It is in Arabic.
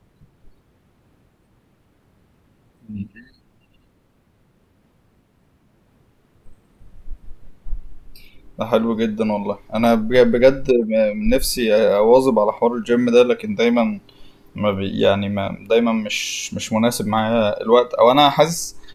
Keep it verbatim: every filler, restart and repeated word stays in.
ده حلو جدا والله. انا بج- بجد م- نفسي اواظب على حوار الجيم ده، لكن دايما ما بي يعني ما دايما مش مش مناسب معايا الوقت، او انا حاسس